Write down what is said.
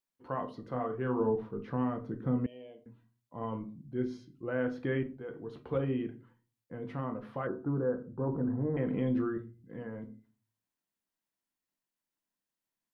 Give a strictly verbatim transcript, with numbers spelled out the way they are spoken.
props to Tyler Herro for trying to come in um, this last game that was played and trying to fight through that broken hand injury. And